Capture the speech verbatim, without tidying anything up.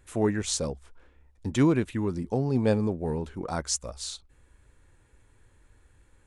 for yourself, and do it if you are the only man in the world who acts thus.